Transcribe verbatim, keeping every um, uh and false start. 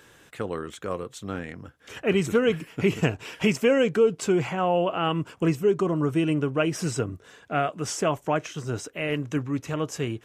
Killers got its name. And he's very he, he's very good to how, um, well, he's very good on revealing the racism, uh, the self-righteousness and the brutality